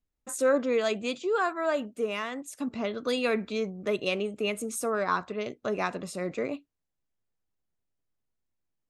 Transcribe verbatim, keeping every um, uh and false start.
surgery, like, did you ever, like, dance competitively, or did, like, any dancing story after it like, after the surgery?